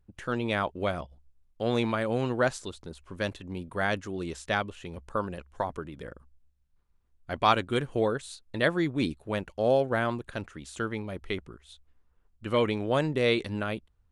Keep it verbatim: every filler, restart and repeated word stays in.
and turning out well. Only my own restlessness prevented me gradually establishing a permanent property there. I bought a good horse, and every week went all round the country serving my papers, devoting one day and night